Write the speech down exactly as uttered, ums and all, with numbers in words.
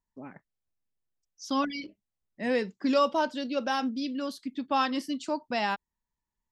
var. Sonra evet, Kleopatra diyor ben Biblos kütüphanesini çok beğendim.